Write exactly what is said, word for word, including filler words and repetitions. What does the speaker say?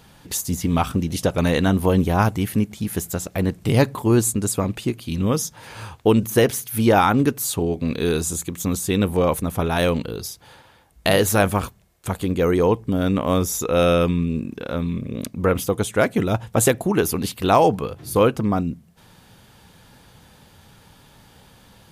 die sie machen, die dich daran erinnern wollen, ja, definitiv ist das eine der Größen des Vampirkinos. Und selbst wie er angezogen ist, es gibt so eine Szene, wo er auf einer Verleihung ist, er ist einfach fucking Gary Oldman aus ähm, ähm, Bram Stokers Dracula, was ja cool ist. Und ich glaube, sollte man